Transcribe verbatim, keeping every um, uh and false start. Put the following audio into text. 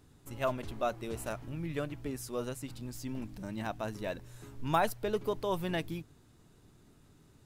Se realmente bateu essa um milhão de pessoas assistindo simultânea, rapaziada. Mas pelo que eu tô vendo aqui,